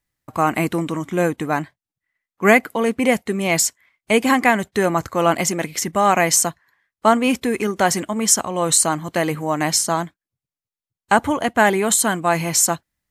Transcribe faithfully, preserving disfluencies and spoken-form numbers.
ei tuntunut löytyvän. Greg oli pidetty mies, eikä hän käynyt työmatkoillaan esimerkiksi baareissa, vaan viihtyi iltaisin omissa oloissaan hotellihuoneessaan. Apple epäili jossain vaiheessa,